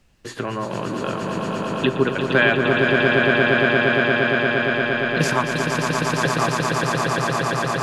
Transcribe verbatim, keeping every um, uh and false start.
Mostrano il- le cure per terra. Esatto, esatto.